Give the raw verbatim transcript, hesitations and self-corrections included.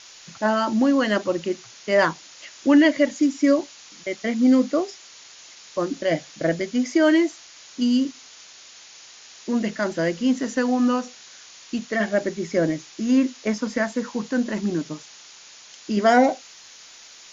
Está muy buena porque te da un ejercicio de tres minutos con tres repeticiones y un descanso de quince segundos y tres repeticiones. Y eso se hace justo en tres minutos. Y va